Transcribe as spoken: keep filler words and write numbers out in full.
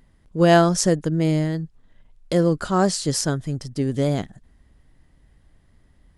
"Well," said the man, "it'll cost you something to do that."